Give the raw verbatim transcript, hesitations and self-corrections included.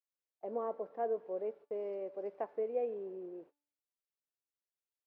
hemos apostado por este por esta feria y